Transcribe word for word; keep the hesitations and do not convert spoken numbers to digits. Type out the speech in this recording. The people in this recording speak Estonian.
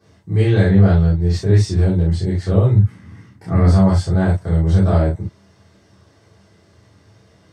mille nimel nad nii stressis on ja mis see kõik seal on. Aga samas sa näed ka nagu seda, et